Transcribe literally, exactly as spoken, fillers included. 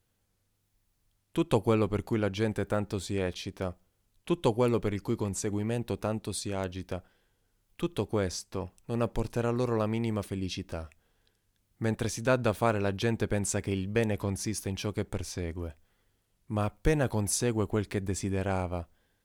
Tutto quello per cui la gente tanto si eccita, tutto quello per il cui conseguimento tanto si agita, tutto questo non apporterà loro la minima felicità. Mentre si dà da fare la gente pensa che il bene consista in ciò che persegue, ma appena consegue quel che desiderava,